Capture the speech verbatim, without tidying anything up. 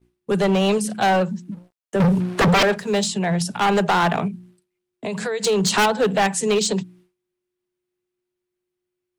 with the names of the, the Board of Commissioners on the bottom, encouraging childhood vaccination